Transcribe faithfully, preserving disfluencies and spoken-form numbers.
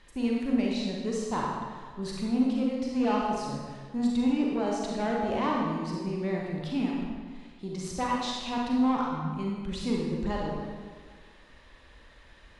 The information of this fact was communicated to the officer whose duty it was to guard the avenues of the American camp. He dispatched Captain Lawton in pursuit of the peddler.